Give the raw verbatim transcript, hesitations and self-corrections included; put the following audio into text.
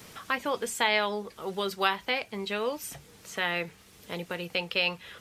I thought the sale was worth it in Joules, so anybody thinking,